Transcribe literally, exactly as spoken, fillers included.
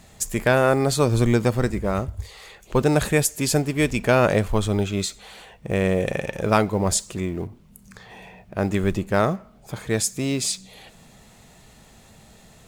Στικά να σου το θέσω λίγο διαφορετικά. Πότε να χρειαστείς αντιβιωτικά εφόσον έχεις ε, δάγκωμα σκύλου? Αντιβιωτικά θα χρειαστείς